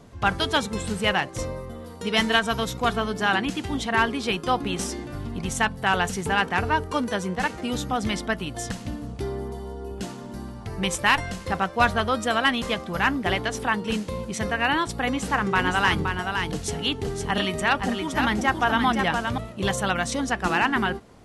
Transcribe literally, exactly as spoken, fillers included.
Per tots els gustos i edats. Divendres a dos quarts de dotze de la nit hi punxarà el D J Topis. I dissabte a les sis de la tarda, contes interactius pels més petits. Més tard, cap a quarts de dotze de la nit hi actuaran Galetes Franklin i s'entregaran els Premis Tarambana de l'any. Tot seguit, es realitzarà el concurs de menjar pa de motlla i les celebracions acabaran amb el